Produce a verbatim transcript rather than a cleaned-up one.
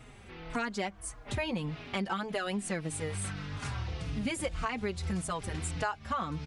projects, training, and ongoing services. Visit highbridge consultants dot com